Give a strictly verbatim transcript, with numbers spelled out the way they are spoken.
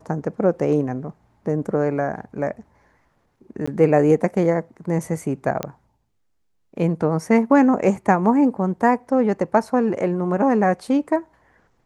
bastante proteína, ¿no? Dentro de la, la- de la dieta que ella necesitaba. Entonces, bueno, estamos en contacto. Yo te paso el, el número de la chica